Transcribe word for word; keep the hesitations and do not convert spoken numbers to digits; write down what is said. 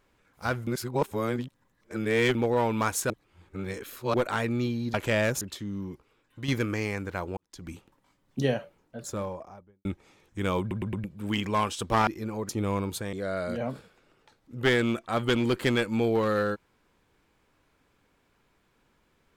I've missed it was funny, and then more on myself, and then what I need, I cast to be the man that I want to be. Yeah. That's so I've been, you know, we launched a pod in order, you know what I'm saying? Uh, yeah. Been I've been looking at more